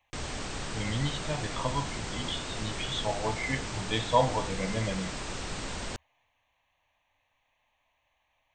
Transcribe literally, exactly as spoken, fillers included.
Le ministère des Travaux publics signifie son refus en décembre de la même année.